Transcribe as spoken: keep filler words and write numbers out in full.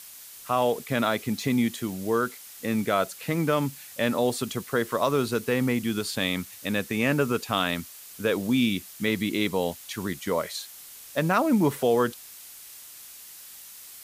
How can I continue to work in God's kingdom, and also to pray for others that they may do the same, and at the end of the time, that we may be able to rejoice. And now we move forward